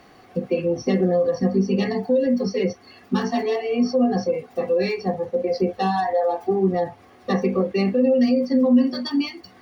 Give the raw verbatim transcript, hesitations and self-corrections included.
este, iniciar con educación física en la escuela. Entonces, más allá de eso, no sé, se aprovecha, refresco y tal, la vacuna, se hace contento, pero ahí es el momento también